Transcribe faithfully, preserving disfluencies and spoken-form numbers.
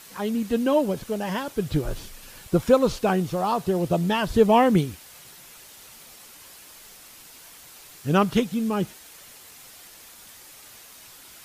I need to know what's going to happen to us. The Philistines are out there with a massive army. And I'm taking my